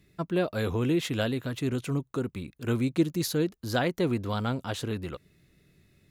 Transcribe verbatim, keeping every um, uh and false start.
आपल्या ऐहोले शिलालेखाची रचणूक करपी रविकीर्ती सयत जायत्या विद्वानांक आश्रय दिलो.